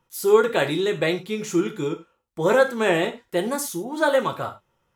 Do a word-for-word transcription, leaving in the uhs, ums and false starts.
चड काडिल्लें बँकिंग शुल्क परत मेळ्ळें तेन्ना सू जालें म्हाका.